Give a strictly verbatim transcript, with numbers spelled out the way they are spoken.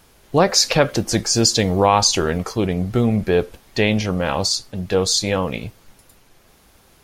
Lex kept its existing roster including Boom Bip, Danger Mouse, and Docione.